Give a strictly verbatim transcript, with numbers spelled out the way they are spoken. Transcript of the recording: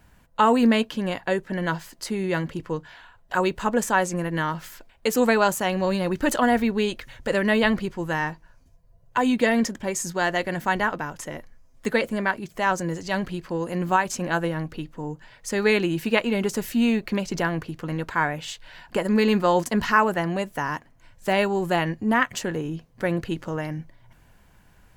Are we making it open enough to young people? Are we publicising it enough? It's all very well saying, well, you know, we put it on every week, but there are no young people there. Are you going to the places where they're going to find out about it? The great thing about Youth one thousand is it's young people inviting other young people. So really, if you get, you know, just a few committed young people in your parish, get them really involved, empower them with that, they will then naturally bring people in.